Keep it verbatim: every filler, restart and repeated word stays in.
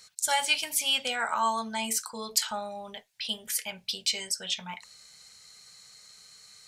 So as you can see, they are all nice cool tone pinks and peaches, which are my